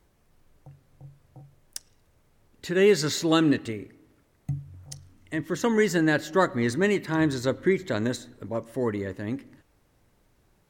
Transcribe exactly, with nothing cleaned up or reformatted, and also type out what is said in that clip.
Today is a solemnity, and for some reason that struck me. As many times as I've preached on this, about forty I think,